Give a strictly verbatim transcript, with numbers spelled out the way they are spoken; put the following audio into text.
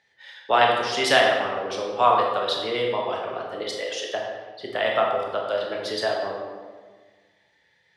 vaikutus sisäilmaan olisi ollut hallittavissa niin ilmanvaihdolla, että niistä ei ole sitä, sitä epäpuhtautta esimerkiksi sisäilman